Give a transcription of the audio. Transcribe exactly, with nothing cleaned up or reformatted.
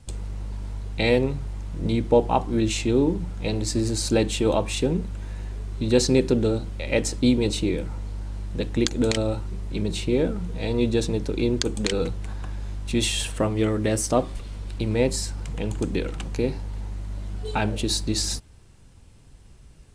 and the pop-up will show, and this is a slideshow option. You just need to the add image here. Then click the image here, and you just need to input the choose from your desktop image and put there. Okay, I'm choose this